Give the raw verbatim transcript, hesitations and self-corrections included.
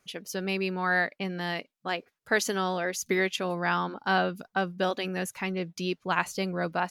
so maybe more in the like personal or spiritual realm of of building those kind of deep, lasting, robust